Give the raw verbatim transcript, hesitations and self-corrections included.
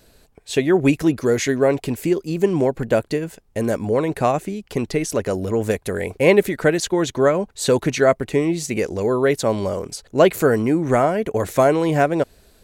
So your weekly grocery run can feel even more productive, and that morning coffee can taste like a little victory. And if your credit scores grow, so could your opportunities to get lower rates on loans, like for a new ride or finally having a